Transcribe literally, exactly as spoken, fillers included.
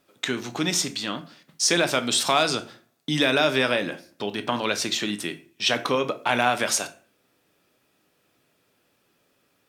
que vous connaissez bien, c'est la fameuse phrase « il alla vers elle » pour dépeindre la sexualité. Jacob alla vers sa